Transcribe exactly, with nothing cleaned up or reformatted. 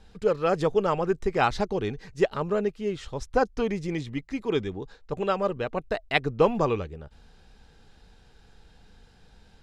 প্রমোটাররা যখন আমাদের থেকে আশা করেন যে আমরা নাকি এই সস্তার তৈরি জিনিস বিক্রি করে দেব, তখন আমার ব্যাপারটা একদম ভালো লাগে না।